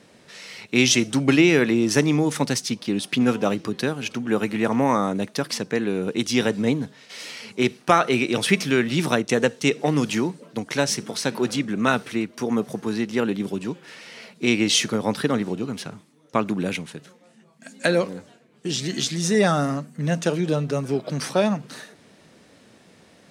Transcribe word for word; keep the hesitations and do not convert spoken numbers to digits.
Et j'ai doublé Les Animaux Fantastiques, qui est le spin-off d'Harry Potter. Je double régulièrement un acteur qui s'appelle Eddie Redmayne. Et, pas, et, et ensuite, le livre a été adapté en audio. Donc là, c'est pour ça qu'Audible m'a appelé pour me proposer de lire le livre audio. Et je suis rentré dans le livre audio comme ça, par le doublage en fait. Alors, euh... je, je lisais un, une interview d'un, d'un de vos confrères